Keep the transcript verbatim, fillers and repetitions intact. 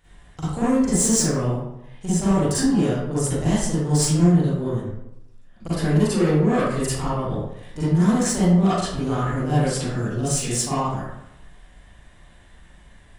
According to Cicero, his daughter Tullia was the best and most learned of women, but her literary work, it is probable, did not extend much beyond her letters to her illustrious father.